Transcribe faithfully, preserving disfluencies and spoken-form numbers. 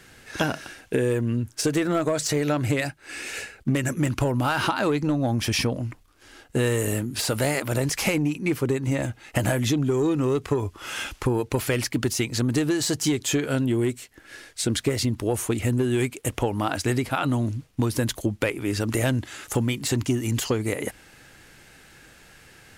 Ja. Øhm, så det er der nok også tale om her. Men, men Paul Meyer har jo ikke nogen organisation. Øh, så hvad, hvordan skal han egentlig få den her? Han har jo ligesom lovet noget på, på, på falske betingelser, men det ved så direktøren jo ikke, som skal have sin bror fri. Han ved jo ikke, at Paul Meyer slet ikke har nogen modstandsgruppe bagved, som det har han formentlig sådan givet indtryk af.